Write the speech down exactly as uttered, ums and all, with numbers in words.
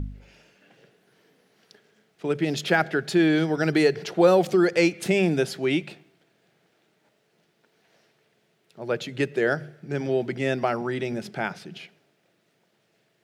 Philippians chapter two, we're going to be at twelve through eighteen this week. I'll let you get there, then we'll begin by reading this passage.